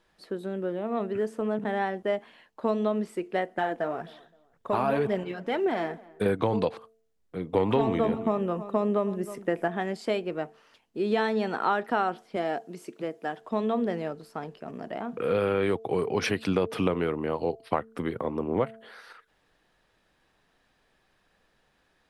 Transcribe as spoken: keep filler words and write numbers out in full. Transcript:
Sözünü bölüyorum ama bir de sanırım herhalde kondom bisikletler de var. Aa Kondom evet, deniyor değil mi? e, gondol. E, gondol muydu Kondom ya? kondom kondom bisikletler hani şey gibi yan yana arka arkaya bisikletler. Kondom deniyordu sanki onlara ya. Ee, yok, o, o şekilde hatırlamıyorum ya. O farklı bir anlamı var.